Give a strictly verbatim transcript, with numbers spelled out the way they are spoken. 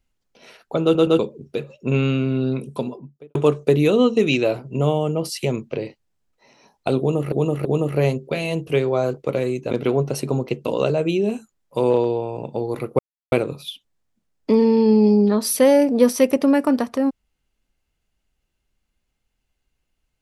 Cuando no, no, pe- mm, como, pero por periodos de vida, no, no siempre. Algunos, algunos, algunos reencuentros, igual por ahí. Me pregunta así como que toda la vida o, o recuerdos. Mm, no sé, yo sé que tú me contaste